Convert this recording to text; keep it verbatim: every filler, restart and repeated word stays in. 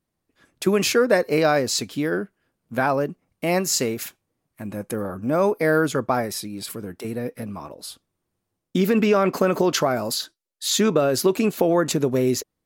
To ensure that A I is secure, valid, and safe, and that there are no errors or biases for their data and models. Even beyond clinical trials, Suba is looking forward to the ways